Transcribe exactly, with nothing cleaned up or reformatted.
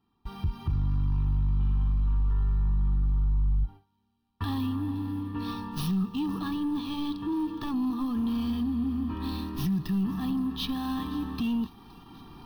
Trái tim